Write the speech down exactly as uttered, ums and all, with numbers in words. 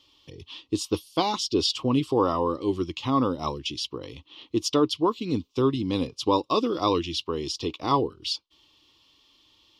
It's the fastest twenty-four hour over-the-counter allergy spray. It starts working in thirty minutes, while other allergy sprays take hours.